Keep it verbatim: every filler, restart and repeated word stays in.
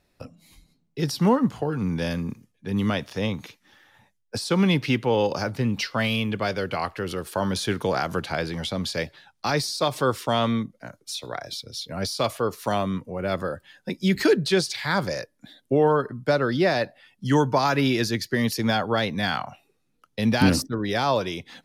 It's more important than than you might think. So many people have been trained by their doctors or pharmaceutical advertising, or some say, I suffer from uh, psoriasis, you know, I suffer from whatever. Like, you could just have it, or better yet, your body is experiencing that right now. And that's yeah. the reality.